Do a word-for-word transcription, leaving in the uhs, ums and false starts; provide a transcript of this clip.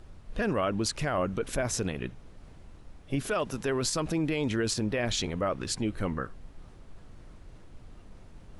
Penrod was cowed but fascinated. He felt that there was something dangerous and dashing about this newcomer.